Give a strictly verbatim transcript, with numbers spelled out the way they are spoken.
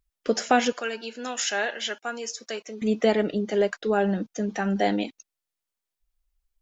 Po twarzy kolegi wnoszę, że pan jest tutaj tym liderem intelektualnym w tym tandemie.